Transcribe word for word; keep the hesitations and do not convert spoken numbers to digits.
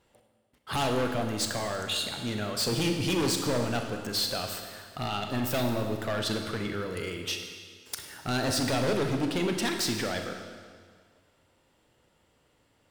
how to work on these cars, yeah. you know. So he, he was growing up with this stuff uh, and fell in love with cars at a pretty early age. Uh, as he got older, he became a taxi driver.